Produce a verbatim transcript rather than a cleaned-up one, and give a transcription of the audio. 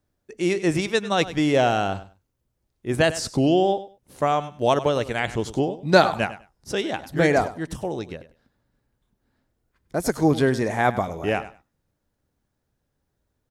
Is even like the uh, is that school from Waterboy like an actual school? No, no. So yeah, it's made up. You're totally good. That's a cool jersey to have, by the way. Yeah.